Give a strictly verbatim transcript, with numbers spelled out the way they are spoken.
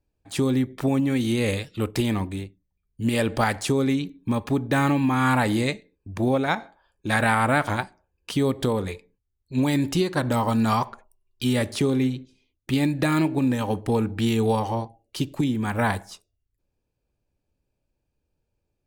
Acholi pwonyo iye lutinogi. Myel pa acholi ma pud dano mara iye bwola, lararaka ki otole. Ngwen tye ka doko nok i acholi pien dano guneko pol bie woko ki kwi marac.